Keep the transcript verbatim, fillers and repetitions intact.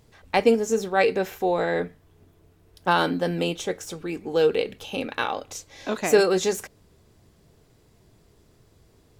I think this is right before um, The Matrix Reloaded came out. Okay. So it was just